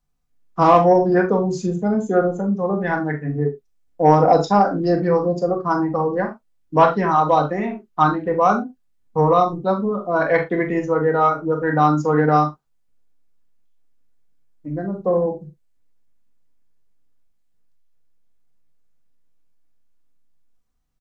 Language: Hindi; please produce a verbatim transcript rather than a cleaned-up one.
हाँ वो भी है, तो उस चीज का ना इस वजह से हम थोड़ा ध्यान रखेंगे। और अच्छा, ये भी हो गया, चलो खाने का हो गया। बाकी हाँ, अब आते हैं खाने के बाद थोड़ा मतलब एक्टिविटीज वगैरह या फिर डांस वगैरह। ठीक है ना, तो